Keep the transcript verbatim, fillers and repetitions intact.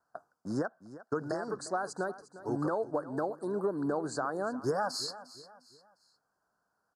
Yep, yep. Good Mavericks game. last night. No, what? No Ingram, no Zion. Yes.